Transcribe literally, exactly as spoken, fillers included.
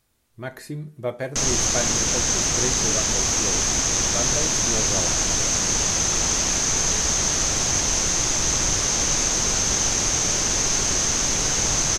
Màxim va perdre Hispània poc després davant dels gots, els vàndals i els àlabs.